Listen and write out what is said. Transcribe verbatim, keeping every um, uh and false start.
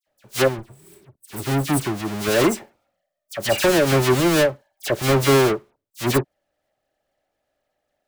прям в интуитив будем говорить, отношения между ними, как между